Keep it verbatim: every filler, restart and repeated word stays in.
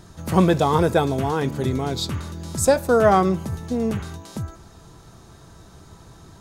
from Madonna down the line, pretty much. Except for, um, hmm,